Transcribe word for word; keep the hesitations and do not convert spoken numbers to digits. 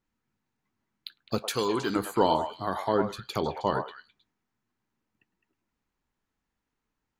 A toad and a frog are hard to tell apart.